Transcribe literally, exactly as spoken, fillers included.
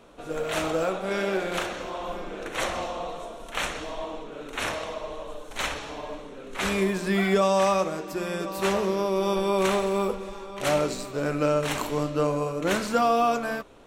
زیارت تو از دلم خدا رضا